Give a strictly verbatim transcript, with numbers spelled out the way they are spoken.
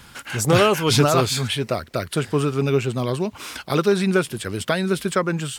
Znalazło się znalazło coś. Się, tak, tak, coś pozytywnego się znalazło, ale to jest inwestycja, więc ta inwestycja będzie